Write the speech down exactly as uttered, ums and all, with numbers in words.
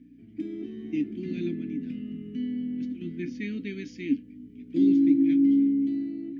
de toda la humanidad. Nuestro deseo debe ser que todos tengamos